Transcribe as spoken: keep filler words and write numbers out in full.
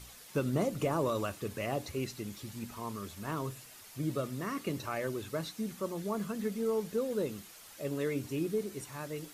The Met Gala left a bad taste in Keke Palmer's mouth. Reba McEntire was rescued from a one hundred year old building, and Larry David is having